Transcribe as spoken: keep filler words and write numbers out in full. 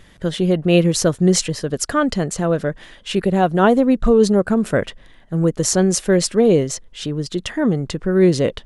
Till she had made herself mistress of its contents, however, she could have neither repose nor comfort, and with the sun's first rays she was determined to peruse it.